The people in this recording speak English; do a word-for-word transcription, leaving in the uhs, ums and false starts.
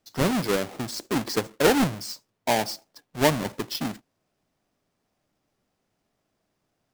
"Stranger who speaks of omens?" asked one of the chief